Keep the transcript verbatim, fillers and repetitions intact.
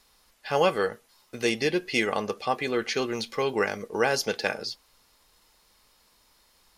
However, they did appear on the popular children's program Razzmatazz.